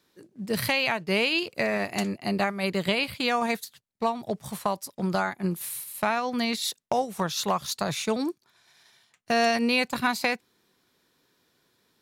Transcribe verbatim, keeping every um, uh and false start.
de G A D uh, en, en daarmee de regio heeft het plan opgevat om daar een vuilnisoverslagstation uh, neer te gaan zetten.